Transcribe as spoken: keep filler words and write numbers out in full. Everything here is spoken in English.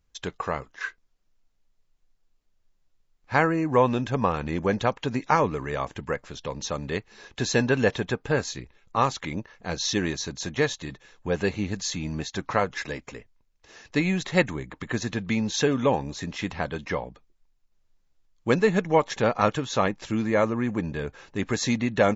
Mister Crouch. Harry, Ron and Hermione went up to the Owlery after breakfast on Sunday to send a letter to Percy, asking, as Sirius had suggested, whether he had seen Mister Crouch lately. They used Hedwig because it had been so long since she'd had a job. When they had watched her out of sight through the Owlery window, they proceeded down